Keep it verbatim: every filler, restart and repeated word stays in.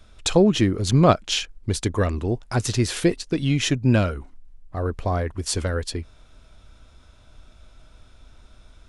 "Told you as much, Mister Grundle, as it is fit that you should know," I replied with severity.